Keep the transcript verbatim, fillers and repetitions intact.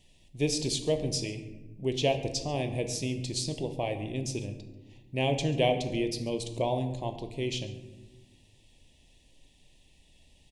This discrepancy, which at the time had seemed to simplify the incident, now turned out to be its most galling complication.